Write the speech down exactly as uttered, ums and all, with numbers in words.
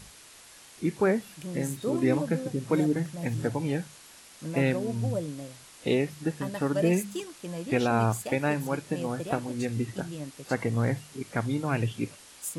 Y pues, en su, digamos que su tiempo libre, entre comillas, eh, es defensor de que la pena de muerte no está muy bien vista, o sea que no es el camino a elegir.